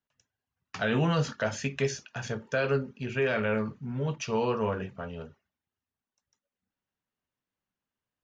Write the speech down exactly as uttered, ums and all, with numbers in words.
Algunos caciques aceptaron y regalaron mucho oro al español.